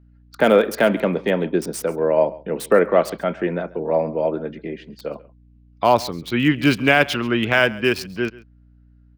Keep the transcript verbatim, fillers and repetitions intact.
it's kind of it's kind of become the family business that we're all, you know, spread across the country in that, but we're all involved in education. So awesome. So you've just naturally had this this